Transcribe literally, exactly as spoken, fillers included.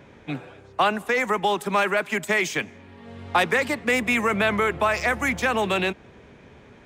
unfavorable to my reputation. I beg it may be remembered by every gentleman in...